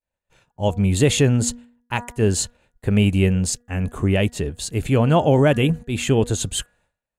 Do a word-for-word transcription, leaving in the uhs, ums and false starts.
of musicians, actors, comedians, and creatives. If you're not already, be sure to subscribe.